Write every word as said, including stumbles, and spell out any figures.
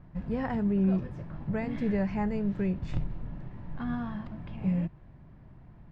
Yeah, and we ran to the Hanning Bridge. Ah, okay. Yeah.